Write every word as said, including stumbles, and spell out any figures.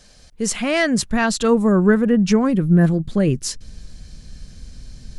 His hands passed over a riveted joint of metal plates.